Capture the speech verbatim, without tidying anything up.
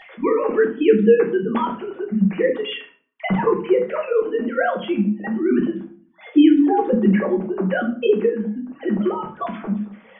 Moreover, he observed that the monsters had been skittish, and hoped he had got over the neuralgia and rheumatism. He himself had been troubled with dumb acres at his last conference,